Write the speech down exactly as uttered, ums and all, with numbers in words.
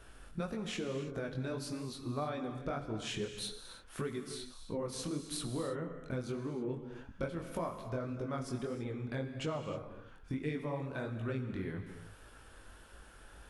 Nothing showed that Nelson's line of battleships, frigates, or sloops were, as a rule, better fought than the Macedonian and Java, the Avon and Reindeer.